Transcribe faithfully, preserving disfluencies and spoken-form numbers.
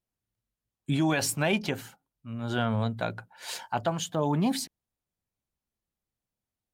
ю эс Native, назовем его так, о том, что у них